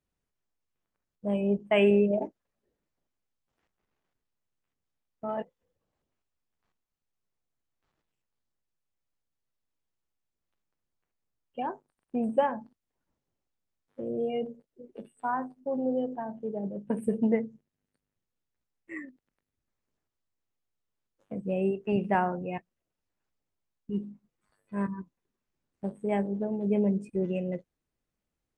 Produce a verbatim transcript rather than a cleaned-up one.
नहीं, सही है। और क्या? पिज्जा? ये फास्ट फूड मुझे काफी ज्यादा पसंद है। यही पिज्जा हो गया। हाँ, सबसे ज्यादा तो मुझे मंचूरियन लगता